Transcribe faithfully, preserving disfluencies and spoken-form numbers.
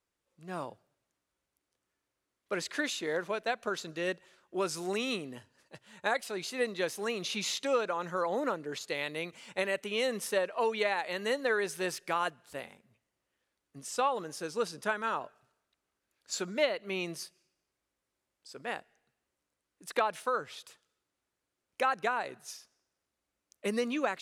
No. But as Chris shared, what that person did was lean. Actually, she didn't just lean. She stood on her own understanding and at the end said, oh yeah, and then there is this God thing. And Solomon says, listen, time out. Submit means submit. It's God first. God guides. And then you actually